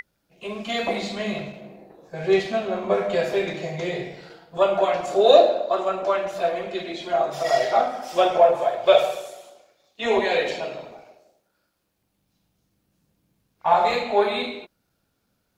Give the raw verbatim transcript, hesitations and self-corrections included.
इनके बीच में rational number कैसे लिखेंगे? वन पॉइंट फोर और वन पॉइंट सेवन के बीच में आंसर आएगा वन पॉइंट फाइव, बस ये हो गया रेशनल नंबर। आगे कोई